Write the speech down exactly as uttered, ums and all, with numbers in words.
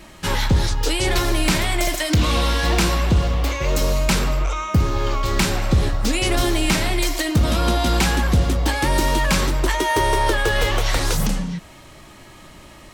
We don't need anything more. We don't need anything more. Oh, oh.